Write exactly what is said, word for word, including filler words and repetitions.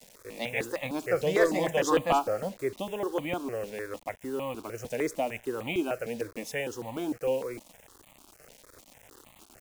en, este, en estos días y en este contexto, ¿no? Que todos los gobiernos de los partidos, del Partido Socialista, de Izquierda Unida, también del P S E en su momento, y